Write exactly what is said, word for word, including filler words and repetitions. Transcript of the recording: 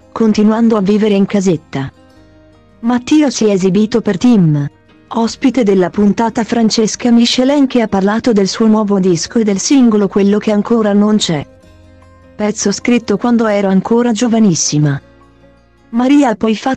continuando a vivere in casetta. Matteo si è esibito per Tim. Ospite della puntata Francesca Michelin, che ha parlato del suo nuovo disco e del singolo Quello che ancora non c'è. Pezzo scritto quando ero ancora giovanissima. Maria ha poi fatto